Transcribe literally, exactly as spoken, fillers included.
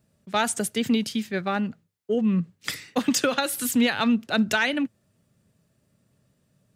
war es das definitiv. Wir waren oben und du hast es mir am, an deinem